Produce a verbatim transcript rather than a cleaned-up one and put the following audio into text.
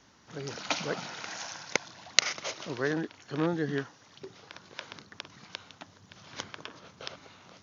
Right here, right. Oh, right in, come under here.